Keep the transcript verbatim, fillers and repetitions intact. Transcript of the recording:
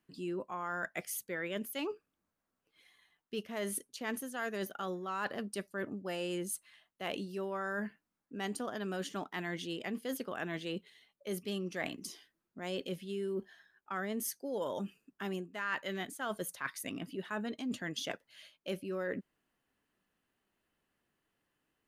you are experiencing, because chances are there's a lot of different ways that your mental and emotional energy and physical energy is being drained, right? If you are in school, I mean, that in itself is taxing. If you have an internship, if you're